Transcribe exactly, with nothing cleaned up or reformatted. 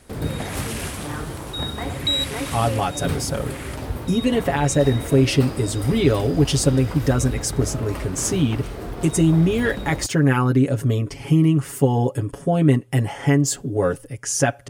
Odd Lots episode. Even if asset inflation is real, which is something he doesn't explicitly concede, it's a mere externality of maintaining full employment and hence worth accepting.